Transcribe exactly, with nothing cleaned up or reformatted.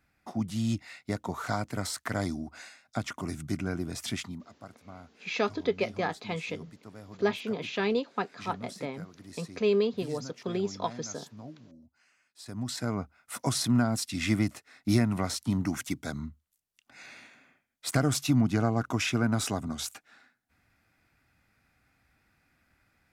Chudí jako chátra z krajů, ačkoliv bydleli ve střešním apartmá. He shouted to get their attention, flashing a shiny white card at them and claiming he was a police officer. Se musel v osmnácti živit jen vlastním důvtipem. Starosti mu dělala košile na slavnost.